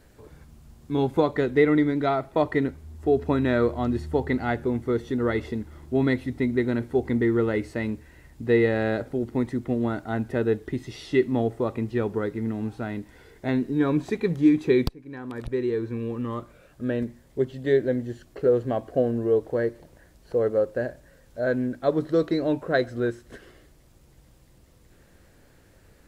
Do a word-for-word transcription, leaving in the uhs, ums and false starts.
Motherfucker, they don't even got fucking four point oh on this fucking iPhone first generation. What makes you think they're gonna fucking be releasing the uh, four point two point one untethered piece of shit motherfucking jailbreak, if you know what I'm saying? And, you know, I'm sick of YouTube taking out my videos and whatnot. I mean, what you do, let me just close my porn real quick. Sorry about that. And I was looking on Craigslist.